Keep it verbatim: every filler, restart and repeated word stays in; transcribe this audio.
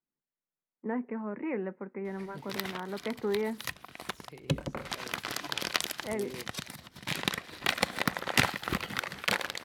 No, es que es horrible porque yo no me acuerdo nada de lo que estudié. Sí, exactamente. El, Eh,